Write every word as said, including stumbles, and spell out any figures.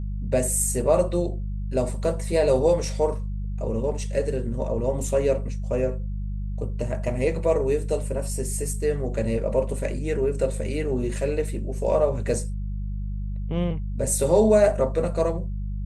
بس برضو لو فكرت فيها، لو هو مش حر، او لو هو مش قادر ان هو، او لو هو مسير مش مخير، كنت ه... كان هيكبر ويفضل في نفس السيستم، وكان هيبقى برضه فقير ويفضل فقير، ويخلف يبقوا فقراء وهكذا. امم. بس هو ربنا كرمه